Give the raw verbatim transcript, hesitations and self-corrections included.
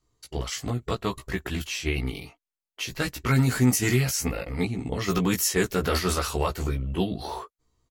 Сплошной поток приключений. Читать про них интересно, и, может быть, это даже захватывает дух.